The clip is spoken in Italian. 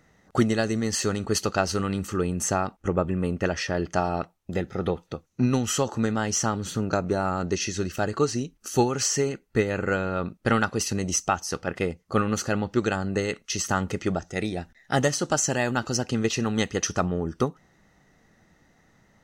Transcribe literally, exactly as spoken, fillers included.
Quindi la dimensione in questo caso non influenza probabilmente la scelta del prodotto. Non so come mai Samsung abbia deciso di fare così, forse per, per una questione di spazio, perché con uno schermo più grande ci sta anche più batteria. Adesso passerei a una cosa che invece non mi è piaciuta molto,